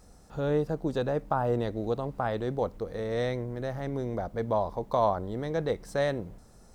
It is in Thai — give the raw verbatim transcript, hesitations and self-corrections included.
เฮ้ยถ้ากูจะได้ไปเนี่ยกูก็ต้องไปด้วยบทตัวเองไม่ได้ให้มึงแบบไปบอกเขาก่อนงี้แม่งก็เด็กเส้น